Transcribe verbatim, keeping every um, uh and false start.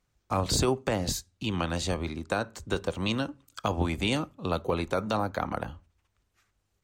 El seu pes i manejabilitat determina, avui dia, la qualitat de la càmera.